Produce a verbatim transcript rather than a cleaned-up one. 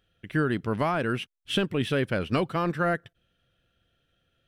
security providers, SimpliSafe has no contract